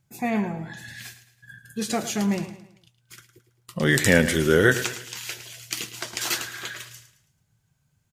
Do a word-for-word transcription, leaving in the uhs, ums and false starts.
Family. Just don't show me. Oh, your hands are there.